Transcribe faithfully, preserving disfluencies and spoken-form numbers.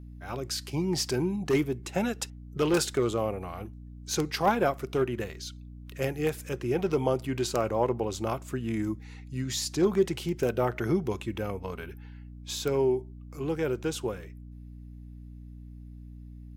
Alex Kingston, David Tennant, the list goes on and on. So try it out for thirty days. And if at the end of the month you decide Audible is not for you, you still get to keep that Doctor Who book you downloaded. So look at it this way.